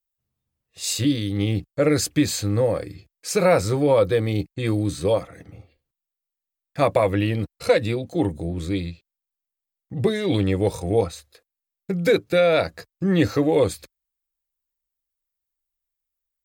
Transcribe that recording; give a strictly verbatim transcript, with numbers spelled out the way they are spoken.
Синий, расписной, с разводами и узорами. А павлин ходил кургузый. Был у него хвост. Да так, не хвост,